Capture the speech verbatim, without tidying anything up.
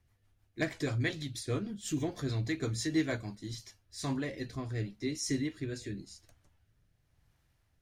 L'acteur Mel Gibson, souvent présenté comme cédé-vacantiste, semblait être en réalité cédé-privationniste.